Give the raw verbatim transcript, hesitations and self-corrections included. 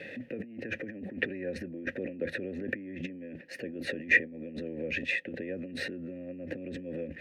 Pewnie też poziom kultury jazdy, bo już po rondach coraz lepiej jeździmy. Z tego, co dzisiaj mogłem zauważyć tutaj jadąc na, na tę rozmowę.